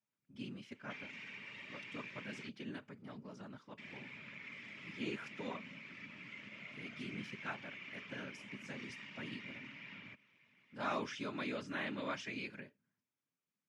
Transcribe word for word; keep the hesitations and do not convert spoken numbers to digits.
Геймификатор. Актер подозрительно поднял глаза на Хлопкова. Ей кто? Геймификатор. Это специалист по играм. Да уж, ё-моё, знаем мы ваши игры.